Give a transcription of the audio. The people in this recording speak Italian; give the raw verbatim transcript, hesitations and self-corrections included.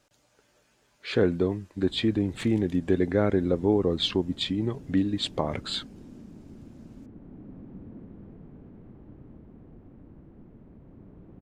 Sheldon decide infine di delegare il lavoro al suo vicino Billy Sparks.